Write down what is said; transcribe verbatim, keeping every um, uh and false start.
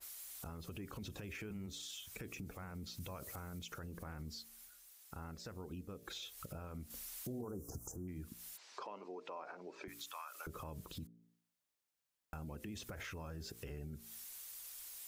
Um, so I do consultations, coaching plans, diet plans, training plans, and several ebooks, um, all related to carnivore diet, animal foods diet, low carb, keto. Um, I do specialize in